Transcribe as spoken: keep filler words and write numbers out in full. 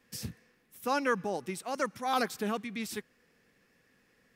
Thunderbolt, these other products to help you be successful.